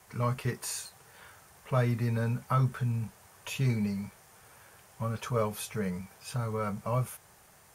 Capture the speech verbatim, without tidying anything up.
like it's played in an open tuning on a twelve string. So um, I've